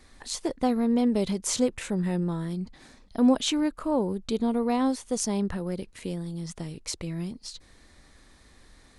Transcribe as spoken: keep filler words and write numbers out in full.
Much that they remembered had slipped from her mind, and what she recalled did not arouse the same poetic feeling as they experienced.